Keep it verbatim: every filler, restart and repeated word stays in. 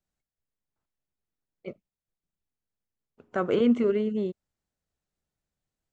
طب ايه، انتي قوليلي.